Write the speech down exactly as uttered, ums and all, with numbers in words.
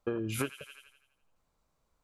Euh, je vais